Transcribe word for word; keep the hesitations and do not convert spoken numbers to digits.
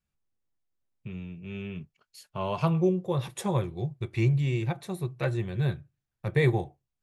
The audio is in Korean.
음, 음. 어, 항공권 합쳐가지고 그 비행기 합쳐서 따지면은 아, 빼고